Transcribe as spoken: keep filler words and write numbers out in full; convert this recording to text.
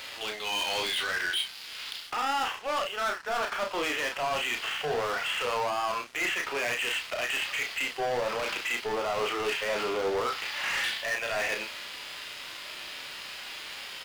handling all these writers? Uh, well, you know, I've done a couple of these anthologies before, so um, basically I just I just picked people and went to people that I was really fans of their work, and that I had